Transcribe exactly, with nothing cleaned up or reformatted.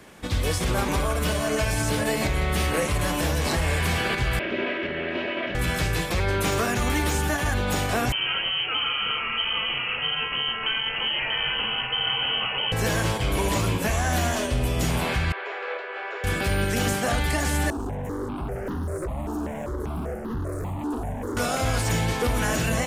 Es l'amor de l'estrella, reina del gel. Per un instant... T'han portat dins del castell d'una reina.